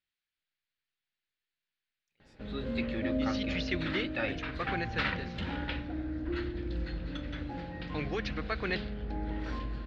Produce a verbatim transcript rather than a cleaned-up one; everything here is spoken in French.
Ici, tu sais où il est, mais tu peux pas connaître sa vitesse. En gros, tu peux pas connaître